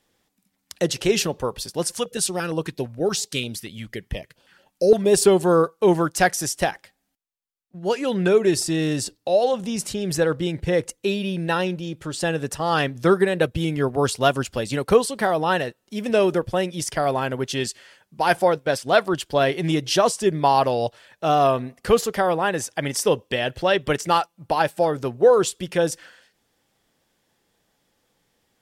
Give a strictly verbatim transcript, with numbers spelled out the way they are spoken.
educational purposes. Let's flip this around and look at the worst games that you could pick. Ole Miss over, over Texas Tech. What you'll notice is all of these teams that are being picked eighty, ninety percent of the time, they're going to end up being your worst leverage plays. You know, Coastal Carolina, even though they're playing East Carolina, which is by far the best leverage play, in the adjusted model, um, Coastal Carolina is, I mean, it's still a bad play, but it's not by far the worst because